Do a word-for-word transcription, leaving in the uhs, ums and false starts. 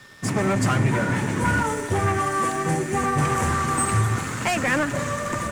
Spend enough time together. Hey, Grandma.